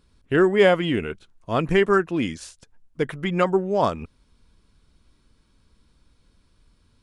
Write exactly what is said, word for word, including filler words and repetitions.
Here we have a unit, on paper at least, that could be number one.